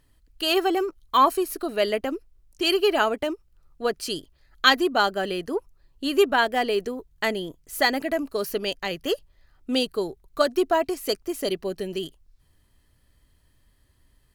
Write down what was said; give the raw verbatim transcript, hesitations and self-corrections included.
కేవలం ఆఫీసుకు వెళ్ళటం, తిరిగి రావటం, వచ్చి అది బాగాలేదు, ఇది బాగాలేదు అని సణగటం కోసమే అయితే మీకు కొద్దిపాటి శక్తి సరిపోతుంది.